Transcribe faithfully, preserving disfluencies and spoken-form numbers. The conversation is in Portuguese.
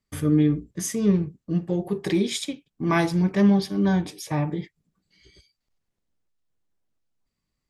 Filme, assim, um pouco triste, mas muito emocionante, sabe?